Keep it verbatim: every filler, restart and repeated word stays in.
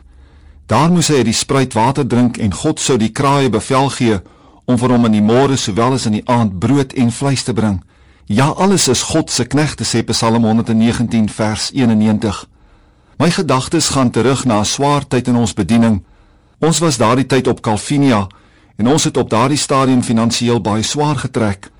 Daar moes hy uit die spruit water drink en God sou die kraaie bevel gee om vir hom in die môre sowel as in die aand brood en vleis te bring. Ja, alles is God se knegte, sê Psalm honderdnegentien vers eenennegentig. My gedagtes gaan terug na 'n swaar tyd in ons bediening. Ons was daardie tyd op Calvinia en ons het op daardie stadium finansiëel baie swaar getrek.